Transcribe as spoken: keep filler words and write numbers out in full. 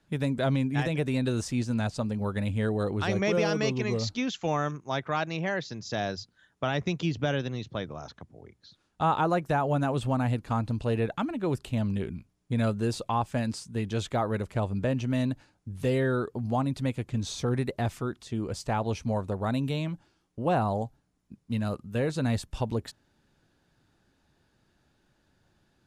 You think? I mean, you I, think at the end of the season that's something we're going to hear where it was? I, like, maybe blah, I make blah, blah, an blah. excuse for him, like Rodney Harrison says, but I think he's better than he's played the last couple of weeks. Uh, I like that one. That was one I had contemplated. I'm going to go with Cam Newton. You know, this offense, they just got rid of Kelvin Benjamin. They're wanting to make a concerted effort to establish more of the running game. Well, you know, there's a nice public